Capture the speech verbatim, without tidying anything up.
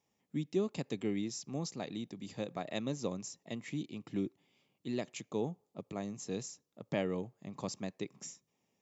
Retail categories most likely to be hurt by Amazon's entry include electrical appliances, apparel and cosmetics.